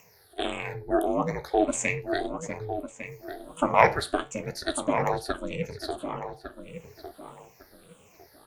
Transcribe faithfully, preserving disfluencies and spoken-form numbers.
and we're all going to call the same rules and call the same rules. From my perspective, it's, it's been relatively even so far.